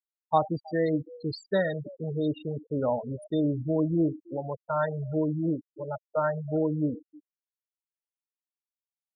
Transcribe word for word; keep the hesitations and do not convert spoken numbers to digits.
Participate to stand in Haitian Creole. You say voyou. One more time, voyou. One last time, voyou.